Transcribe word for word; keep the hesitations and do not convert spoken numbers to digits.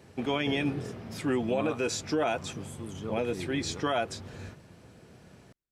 Going in through one of the struts, one of the three struts,